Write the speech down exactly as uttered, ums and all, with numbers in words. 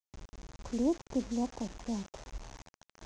клетки для котят